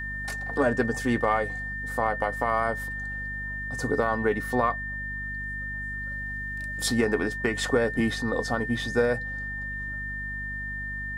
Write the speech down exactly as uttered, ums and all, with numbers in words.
Then I did my three by five by five. I took it down really flat, so you end up with this big square piece and little tiny pieces there.